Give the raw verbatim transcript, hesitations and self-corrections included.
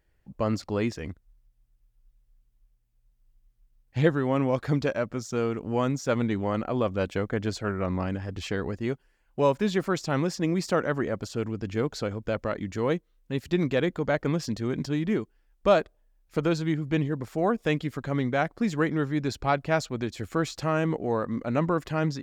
buns glazing. Hey everyone, welcome to episode one seventy-one. I love that joke. I just heard it online. I had to share it with you. Well, if this is your first time listening, we start every episode with a joke, so I hope that brought you joy. And if you didn't get it, go back and listen to it until you do. But for those of you who've been here before, thank you for coming back. Please rate and review this podcast, whether it's your first time or a number of times